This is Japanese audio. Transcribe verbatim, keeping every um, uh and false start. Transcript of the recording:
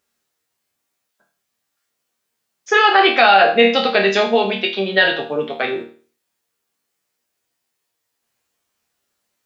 それは何かネットとかで情報を見て気になるところとかいう